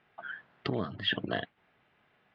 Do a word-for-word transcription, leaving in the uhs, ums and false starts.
どうなんでしょうね。